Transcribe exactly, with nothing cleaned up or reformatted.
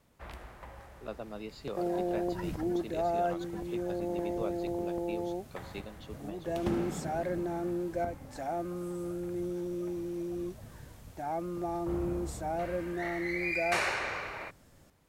La de mediació, arbitratge i conciliació en els conflictes individuals i col·lectius que els siguen sotmesos. Dhammang saranang gacchami.